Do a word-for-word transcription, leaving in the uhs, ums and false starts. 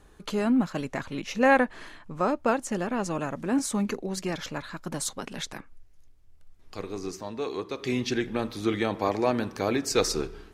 keyin mahalliy tahlilchilar va partiyalar a'zolari bilan so'nggi o'zgarishlar haqida suhbatlashdi. Qirg'izistonda o'ta qiyinchilik bilan tuzilgan parlament koalitsiyasi